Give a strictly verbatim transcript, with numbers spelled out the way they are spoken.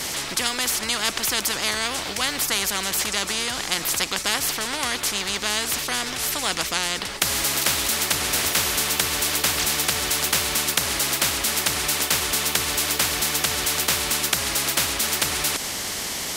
Don't miss new episodes of Arrow Wednesdays on the C W, and stick with us for more T V buzz from Celebified.